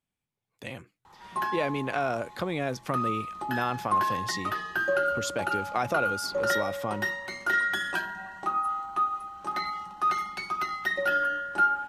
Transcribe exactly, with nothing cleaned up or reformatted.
Damn. Yeah, I mean, uh, coming as from the non-Final Fantasy perspective, I thought it was, it was a lot of fun.